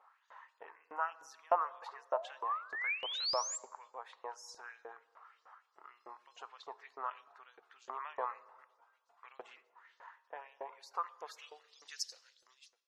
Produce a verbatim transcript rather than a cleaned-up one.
na zmianę właśnie znaczenia i tutaj potrzeba wynikła właśnie z potrzeb właśnie tych, które, którzy nie mają rodzin. I stąd powstało dziecko.